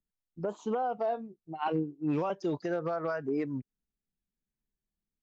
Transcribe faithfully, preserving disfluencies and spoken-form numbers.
بس بقى فاهم، مع الوقت وكده بقى الواحد ايه